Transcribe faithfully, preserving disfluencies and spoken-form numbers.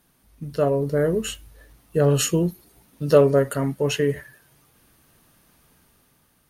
del d'Eus i al sud del de Campocí.